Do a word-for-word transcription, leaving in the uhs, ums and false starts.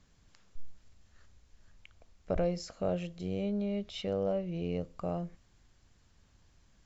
происхождение человека